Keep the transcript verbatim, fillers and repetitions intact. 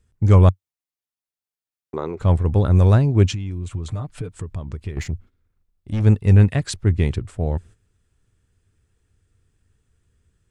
Golan uncomfortable, and the language he used was not fit for publication, even in an expurgated form.